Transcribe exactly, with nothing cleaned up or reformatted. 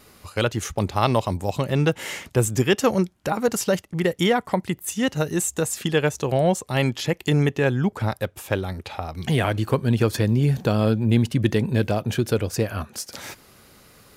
relativ spontan noch am Wochenende. Das dritte, und da wird es vielleicht wieder eher komplizierter, ist, dass viele Restaurants ein Check-in mit der Luca-App verlangt haben. Ja, die kommt mir nicht aufs Handy. Da nehme ich die Bedenken der Datenschützer doch sehr ernst.